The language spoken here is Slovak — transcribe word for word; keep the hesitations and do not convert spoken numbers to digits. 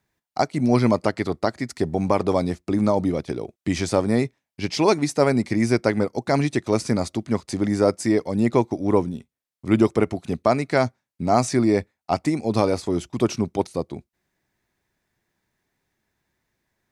Aký môže mať takéto taktické bombardovanie vplyv na obyvateľov? Píše sa v nej, že človek vystavený kríze takmer okamžite klesne na stupňoch civilizácie o niekoľko úrovní. V ľuďoch prepukne panika, násilie a tým odhalia svoju skutočnú podstatu.